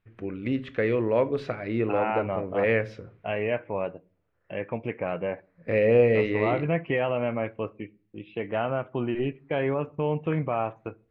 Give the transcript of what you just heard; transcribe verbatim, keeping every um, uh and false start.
política, aí eu logo saí logo Ah, da não, tá. conversa. Aí é foda. Aí é complicado, é. É, Tá e suave aí naquela, né? Mas pô, se, se chegar na política, aí o assunto embaça.